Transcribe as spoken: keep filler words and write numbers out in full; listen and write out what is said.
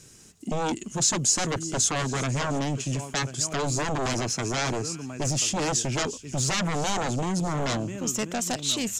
E você observa que o pessoal agora realmente, de fato, está usando mais essas áreas? Existia isso? Já usavam menos mesmo ou não? Você está certíssimo.